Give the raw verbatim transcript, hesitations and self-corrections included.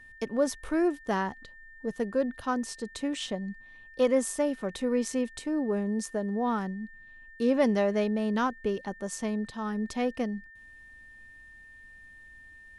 It was proved that, with a good constitution, it is safer to receive two wounds than one, even though they may not be at the same time taken.